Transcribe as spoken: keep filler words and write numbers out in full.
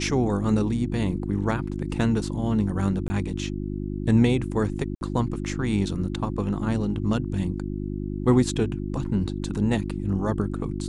shore on the lee bank, we wrapped the canvas awning around the baggage and made for a thick clump of trees on the top of an island mud bank, where we stood buttoned to the neck in rubber coats.